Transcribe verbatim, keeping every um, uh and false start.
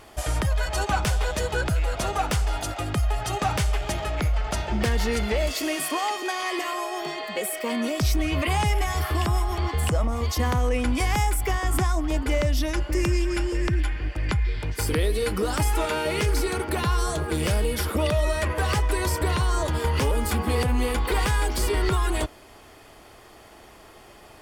Даже вечный, словно лед, бесконечный времяход замолчал и не сказал мне, где же ты. Среди глаз твоих зеркал я лишь холод отыскал. Он теперь мне как синоним.